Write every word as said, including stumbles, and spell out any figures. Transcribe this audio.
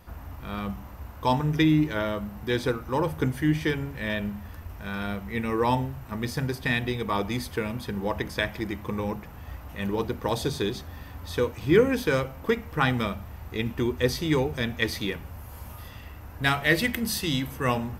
Uh, commonly, uh, there's a lot of confusion and uh, you know, wrong uh, misunderstanding about these terms and what exactly they connote and what the process is. So here's a quick primer into S E O and S E M. Now, as you can see from